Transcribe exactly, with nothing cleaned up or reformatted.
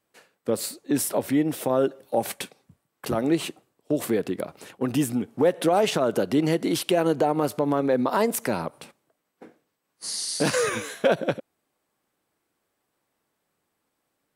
Das ist auf jeden Fall oft klanglich hochwertiger. Und diesen Wet-Dry-Schalter, den hätte ich gerne damals bei meinem M eins gehabt.